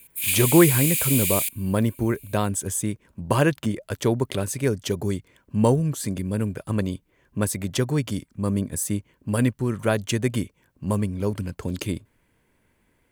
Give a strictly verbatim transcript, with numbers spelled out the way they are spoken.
ꯖꯒꯣꯏ ꯍꯥꯏꯅ ꯈꯪꯅꯕ ꯃꯅꯤꯄꯨꯔ ꯗꯥꯟꯁ ꯑꯁꯤ ꯚꯥꯔꯠꯀꯤ ꯑꯆꯧꯕ ꯀ꯭ꯂꯥꯁꯤꯀꯦꯜ ꯖꯒꯣꯏ ꯃꯑꯣꯡꯁꯤꯡꯒꯤ ꯃꯅꯨꯡꯗ ꯑꯃꯅꯤ꯫ ꯃꯁꯤꯒꯤ ꯖꯒꯣꯏꯒꯤ ꯃꯃꯤꯡ ꯑꯁꯤ ꯃꯅꯤꯄꯨꯔ ꯔꯥꯖ꯭ꯌꯗꯒꯤ ꯃꯃꯤꯡ ꯂꯧꯗꯨꯅ ꯊꯣꯟꯈꯤ꯫